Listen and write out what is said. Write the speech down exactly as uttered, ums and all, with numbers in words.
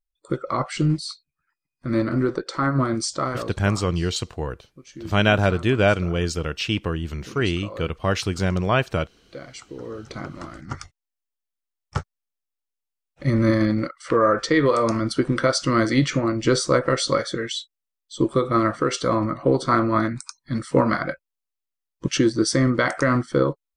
click Options, and then under the timeline styles. It depends box, on your support. We'll to find out how to do that in ways that are cheap or even we'll free, go to partial examine life dot com. Dashboard timeline. And then for our table elements, we can customize each one just like our slicers. So we'll click on our first element, whole timeline, and format it. We'll choose the same background fill